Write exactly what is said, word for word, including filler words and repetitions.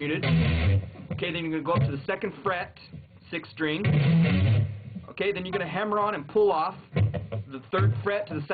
muted. Okay, then you're going to go up to the second fret, sixth string. Okay, then you're going to hammer on and pull off the third fret to the second